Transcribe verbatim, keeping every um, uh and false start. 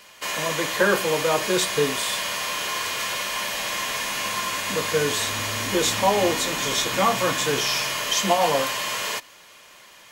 I want to be careful about this piece, because this hole, since the circumference is smaller,